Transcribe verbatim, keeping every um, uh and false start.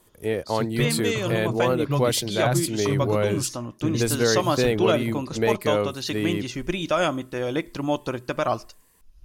on YouTube, and one of the questions asked to me was this very thing. What do you make of the hübriidajamite ja elektrimootorite päralt?